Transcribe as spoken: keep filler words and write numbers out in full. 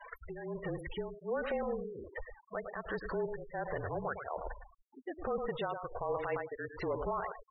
experience and skills your family needs, like after-school pickup and homework help. Just post a job for qualified sitters to apply.